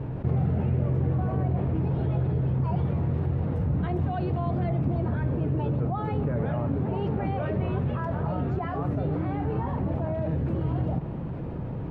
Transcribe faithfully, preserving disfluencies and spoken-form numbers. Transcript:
I'm sure you've all heard of him and his many wives. He created this as a jousting area.